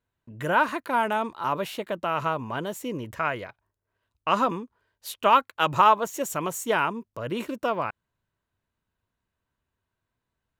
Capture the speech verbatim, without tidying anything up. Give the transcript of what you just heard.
ग्राहकाणाम् आवश्यकताः मनसि निधाय, अहं स्टाक् अभावस्य समस्यां परिहृतवान्।